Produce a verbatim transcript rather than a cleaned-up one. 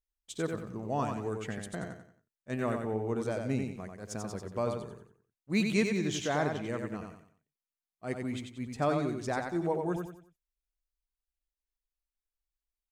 It's different. The one, the word transparent. And you're like, well, what does that mean? Like, that sounds like a buzzword. We give you the strategy every night. Like, we, we tell you exactly what we're